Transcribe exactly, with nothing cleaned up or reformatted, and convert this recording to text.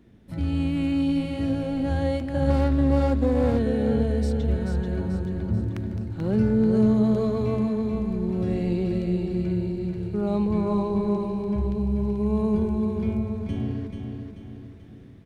Feel like a mother's child, a long way from home.